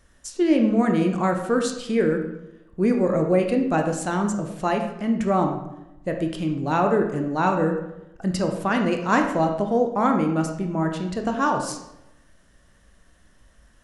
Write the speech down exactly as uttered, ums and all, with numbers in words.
Yesterday morning, our first here, we were awakened by the sounds of fife and drum that became louder and louder until finally I thought the whole army must be marching to the house.